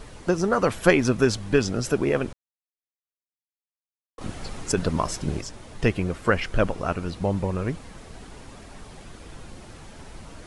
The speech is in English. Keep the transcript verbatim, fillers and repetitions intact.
There's another phase of this business that we haven't... said Demosthenes, taking a fresh pebble out of his bonbonnerie.